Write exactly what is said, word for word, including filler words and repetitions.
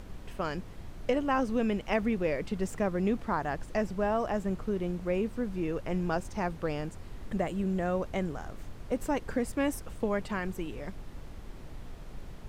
fun. It allows women everywhere to discover new products, as well as including rave review and must-have brands that you know and love. It's like Christmas four times a year.